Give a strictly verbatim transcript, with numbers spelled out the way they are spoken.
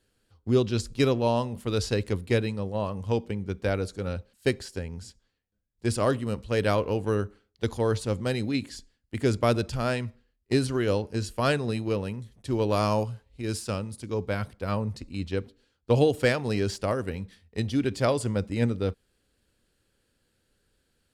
We'll just get along for the sake of getting along, hoping that that is going to fix things. This argument played out over the course of many weeks, because by the time Israel is finally willing to allow his sons to go back down to Egypt, the whole family is starving, and Judah tells him at the end of the